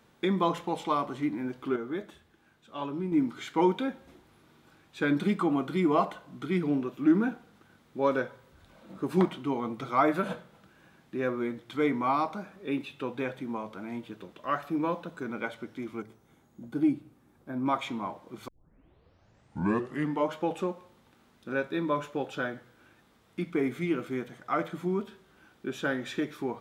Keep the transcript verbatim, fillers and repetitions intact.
inbouwspots laten zien in de kleur wit. Het is aluminium gespoten. Zijn drie komma drie watt, driehonderd lumen. Worden gevoed door een driver. Die hebben we in twee maten. Eentje tot dertien watt en eentje tot achttien watt. Dat kunnen respectievelijk drie en maximaal vijf L E D inbouwspots op. De L E D inbouwspots zijn I P vierenveertig uitgevoerd. Dus zijn geschikt voor